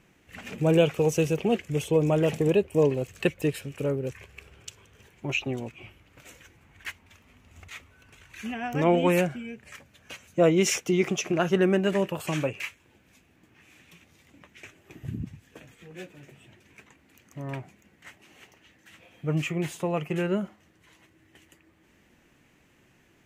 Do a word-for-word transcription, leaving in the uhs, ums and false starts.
Малярка кылса эсетмейт, бир слой малярка берет, болды, теп-текиш болуп тура берет. Мощный болуп. Мынау я. Я эшикти экинчи күндө акелем мен деди го Токсонбай. Биринчи күнү столар келеді.